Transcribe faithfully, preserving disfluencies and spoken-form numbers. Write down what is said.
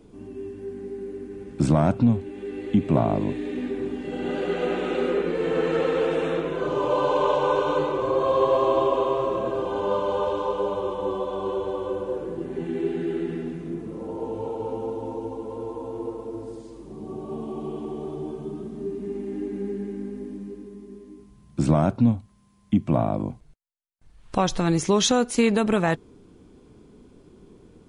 Zlatno i plavo. Zlatno i plavo. Poštovani slušaoci, dobroveče.